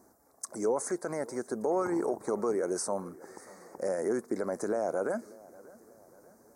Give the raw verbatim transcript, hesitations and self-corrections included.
Jag flyttade ner till Göteborg och jag började som, eh, jag utbildade mig till lärare.